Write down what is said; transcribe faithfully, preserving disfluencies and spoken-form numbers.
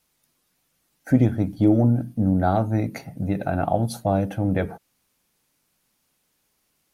Für die Region Nunavik wird eine Ausweitung der